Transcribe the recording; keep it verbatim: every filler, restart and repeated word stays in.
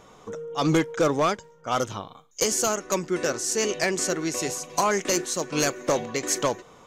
Ambedkar Ward, Kardha. S R Computer Sale and Services, all types of laptop, desktop,